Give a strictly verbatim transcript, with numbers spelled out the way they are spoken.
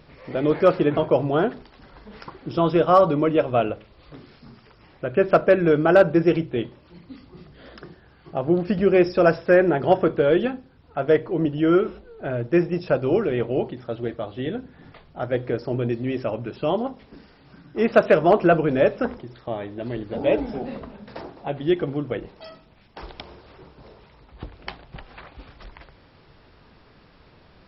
d'un auteur qui l'est encore moins, Jean Gérard de Molière-Val. La pièce s'appelle Le Malade déshérité. Alors vous vous figurez sur la scène un grand fauteuil, avec au milieu euh, Desdit Shadow, le héros, qui sera joué par Gilles, avec son bonnet de nuit et sa robe de chambre, et sa servante, la brunette, qui sera évidemment Elisabeth, habillée comme vous le voyez.